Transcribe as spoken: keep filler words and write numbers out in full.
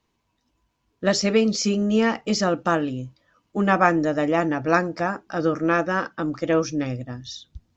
La seva insígnia és el pal·li, una banda de llana blanca adornada amb creus negres.